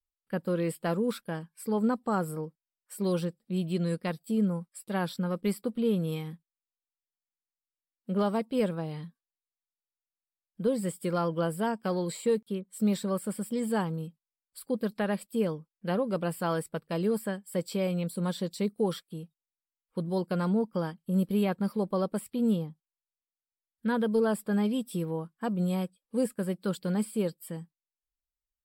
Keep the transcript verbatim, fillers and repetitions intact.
которые старушка, словно пазл, сложит в единую картину страшного преступления. Глава первая. Дождь застилал глаза, колол щеки, смешивался со слезами. Скутер тарахтел, дорога бросалась под колеса с отчаянием сумасшедшей кошки. Футболка намокла и неприятно хлопала по спине. Надо было остановить его, обнять, высказать то, что на сердце.